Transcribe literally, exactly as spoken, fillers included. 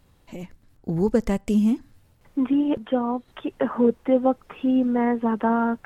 है, वो बताती हैं। जी, जॉब के होते वक्त ही मैं ज़्यादा